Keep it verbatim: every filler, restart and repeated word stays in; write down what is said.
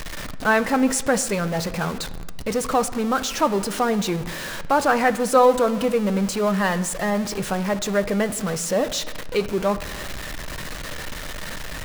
I am come expressly on that account. It has cost me much trouble to find you, but I had resolved on giving them into your hands, and if I had to recommence my search, it would...